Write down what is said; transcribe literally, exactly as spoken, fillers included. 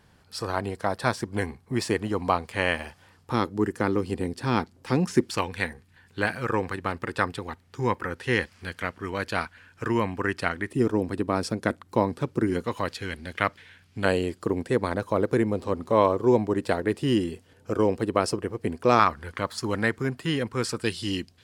สถานีกาชาดสิบเอ็ดวิเศษนิยมบางแคภาคบริการโลหิตแห่งชาติทั้งสิบสองแห่งและโรงพยาบาลประจำจังหวัดทั่วประเทศนะครับหรือว่าจะร่วมบริจาคได้ที่โรงพยาบาลสังกัดกองทัพเรือก็ขอเชิญนะครับในกรุงเทพมหานครและปริมณฑลก็ร่วมบริจาคได้ที่โรงพยาบาลสมเด็จพระปิ่นเกล้านะครับส่วนในพื้นที่อำเภอสัตหีบ